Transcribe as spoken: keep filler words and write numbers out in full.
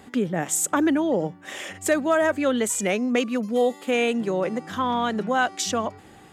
fabulous. I'm in awe. So wherever you're listening, maybe you're walking, you're in the car, in the workshop,